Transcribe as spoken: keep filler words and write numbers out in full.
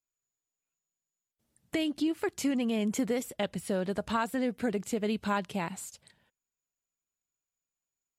Thank you for tuning in to this episode of the Positive Productivity Podcast.